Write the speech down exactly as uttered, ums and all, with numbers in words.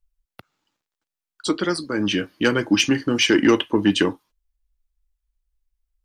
Co teraz będzie? Janek uśmiechnął się i odpowiedział.